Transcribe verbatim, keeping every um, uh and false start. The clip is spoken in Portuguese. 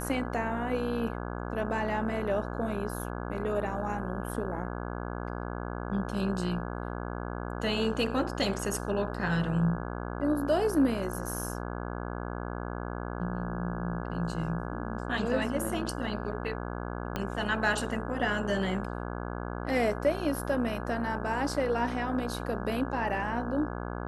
sentar e trabalhar melhor com isso, melhorar um anúncio lá. Entendi. Tem, tem quanto tempo vocês colocaram? Tem uns dois meses. Hum, entendi. Ah, então é recente também, porque tá na baixa temporada, né? É, tem isso também, tá na baixa e lá realmente fica bem parado.